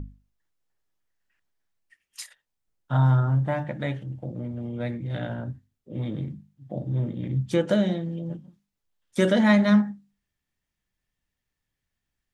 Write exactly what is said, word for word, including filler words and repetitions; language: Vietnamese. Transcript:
À, ra cái đây cũng cũng gần à, cũng, cũng chưa tới chưa tới hai năm.